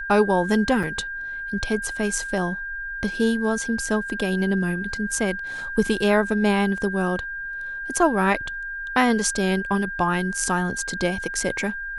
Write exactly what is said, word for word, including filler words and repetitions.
"Oh well, then don't," and Ted's face fell, but he was himself again in a moment and said, with the air of a man of the world, "It's all right. I understand honour binds, silence to death, et cetera.